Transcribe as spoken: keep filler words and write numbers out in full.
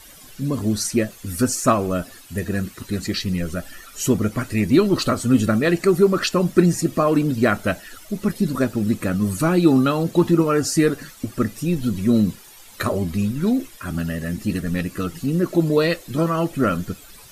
Uma Rússia vassala da grande potência chinesa. Sobre a pátria dele, nos Estados Unidos da América, ele vê uma questão principal e imediata. O Partido Republicano vai ou não continuar a ser o partido de um caudilho, à maneira antiga da América Latina, como é Donald Trump?